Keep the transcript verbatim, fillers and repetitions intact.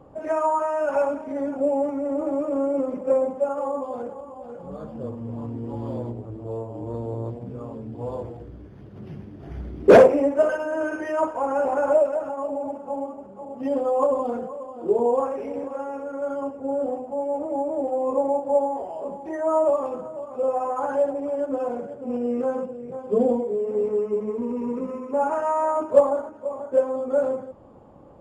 وإذا البحار فجرت وإذا القبور بعثرت فعلمت نفس ما قدمت